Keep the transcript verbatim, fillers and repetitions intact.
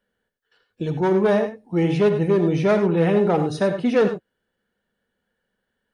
Li gor we wêje divê mijar û lêhengan li ser kîjan